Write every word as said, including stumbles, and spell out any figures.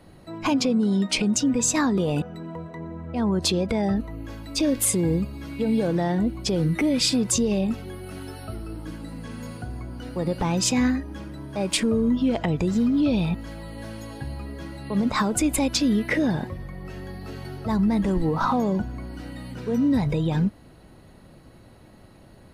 看着你纯净的笑脸，让我觉得就此拥有了整个世界。我的白纱带出悦耳的音乐，我们陶醉在这一刻，浪漫的午后，温暖的阳光。